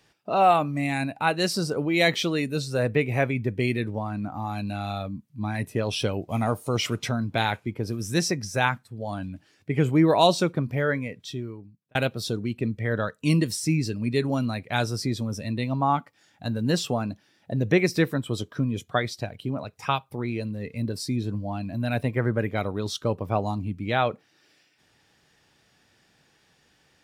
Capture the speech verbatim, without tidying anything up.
Oh man, uh, this is we actually this is a big, heavy debated one on uh, my I T L show on our first return back, because it was this exact one. Because we were also comparing it to that episode. We compared our end of season. We did one like as the season was ending, a mock, and then this one. And the biggest difference was Acuna's price tag. He went like top three in the end of season one. And then I think everybody got a real scope of how long he'd be out.